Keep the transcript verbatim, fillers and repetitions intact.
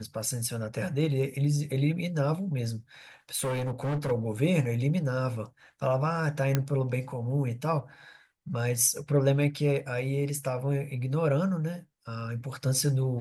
passando em cima da terra dele, eles eliminavam mesmo. A pessoa indo contra o governo, eliminava. Falava, ah, tá indo pelo bem comum e tal. Mas o problema é que aí eles estavam ignorando, né, a importância do,